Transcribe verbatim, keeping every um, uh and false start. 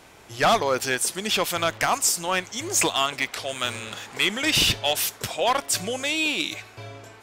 Ja Leute, jetzt bin ich auf einer ganz neuen Insel angekommen, nämlich auf Portemonnaie.